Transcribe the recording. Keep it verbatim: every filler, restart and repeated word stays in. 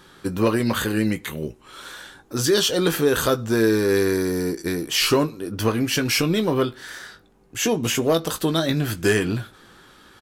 דברים אחרים יקרו. אז יש אלף ואחד אה, אה, שון, דברים שהם שונים, אבל שוב, בשורה התחתונה אין הבדל.